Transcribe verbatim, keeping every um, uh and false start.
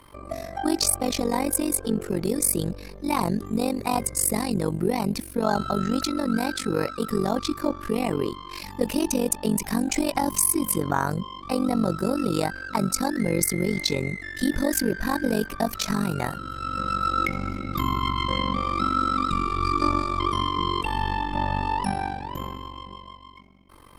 which specializes in producing lamb named as Sino brand from original natural ecological prairie, located in the country of Sizhiwang, in the Mongolia Autonomous Region, People's Republic of China.